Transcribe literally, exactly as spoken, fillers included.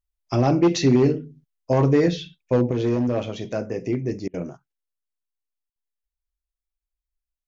En l'àmbit civil, Ordes fou president de la Societat de Tir de Girona.